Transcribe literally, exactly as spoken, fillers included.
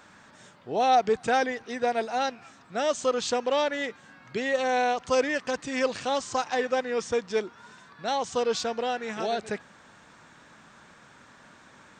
وبالتالي إذا الآن ناصر الشمراني بطريقته الخاصة أيضا يسجل. ناصر الشمراني هذا